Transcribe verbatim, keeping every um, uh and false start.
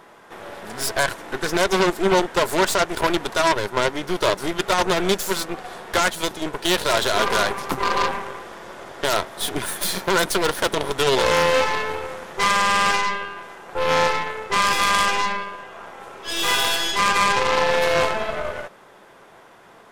Het is echt, het is net alsof iemand daarvoor staat die gewoon niet betaald heeft. Maar wie doet dat? Wie betaalt nou niet voor zijn kaartje dat hij een parkeergarage uitrijdt? Ja, mensen worden vet ongeduldig.